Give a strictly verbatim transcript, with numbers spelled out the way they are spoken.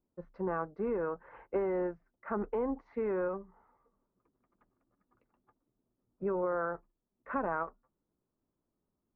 is to now do is come into your cutout